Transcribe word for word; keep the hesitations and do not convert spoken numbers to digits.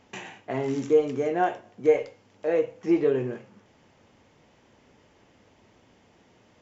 and you can cannot get a three dollar note.